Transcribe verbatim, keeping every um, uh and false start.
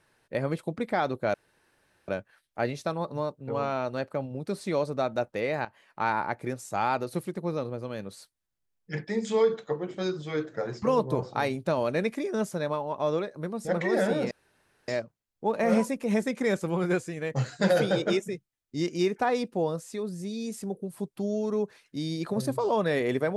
É realmente complicado, cara. A gente tá numa, numa, Então, numa- numa época muito ansiosa da, da Terra, a, a criançada. O seu filho tem quantos anos, mais ou menos? ele tem dezoito, acabou de fazer dezoito, cara. Esse que é o Pronto, negócio, né? aí então, não é nem criança, né? Mas, um adole- mesmo assim, É mas vamos dizer assim, criança, o- é né? recém, recém-criança, vamos dizer assim, né? Enfim, e- esse. E, e ele tá aí, pô, ansiosíssimo com o futuro. E, e como você falou, né? Ele vai